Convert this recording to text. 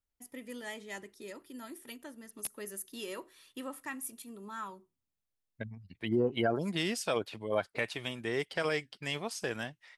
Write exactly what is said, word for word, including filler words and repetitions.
privilegiada que eu, que não enfrenta as mesmas coisas que eu, e vou ficar me sentindo mal? E, e além disso, ela, tipo, ela quer te vender que ela é que nem você, né?